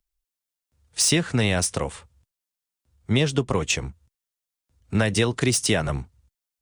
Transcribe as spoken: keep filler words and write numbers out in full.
Всех на и остров. Между прочим. Надел крестьянам.